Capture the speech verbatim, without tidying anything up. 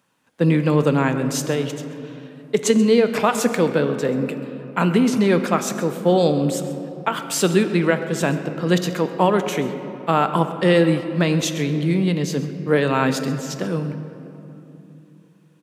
The new Northern Ireland state. It's a neoclassical building, and these neoclassical forms absolutely represent the political oratory uh, of early mainstream unionism realised in stone.